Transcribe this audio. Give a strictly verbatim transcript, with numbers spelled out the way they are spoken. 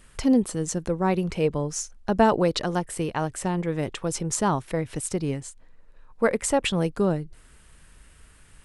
tenances of the writing tables, about which Alexei Alexandrovich was himself very fastidious, were exceptionally good.